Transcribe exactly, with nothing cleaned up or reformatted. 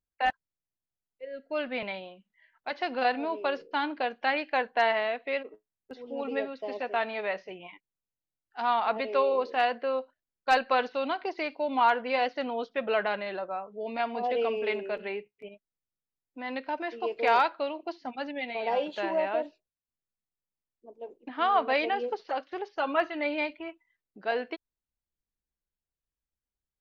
बिल्कुल भी नहीं। अच्छा, घर में वो अरे परेशान करता ही करता है, फिर स्कूल में स्कूल भी में भी करता उसकी है फिर। शैतानियां वैसे ही हैं। हाँ, अभी अरे तो शायद कल परसों ना किसी को मार दिया, ऐसे नोज पे ब्लड आने लगा, वो मैम मुझे अरे कंप्लेन कर रही थी। मैंने कहा मैं तो इसको ये तो क्या करूं, कुछ समझ में नहीं बड़ा आता इशू है है यार। फिर। मतलब हाँ इतनी वही ना, मतलब ये। उसको एक्चुअली समझ नहीं है कि गलती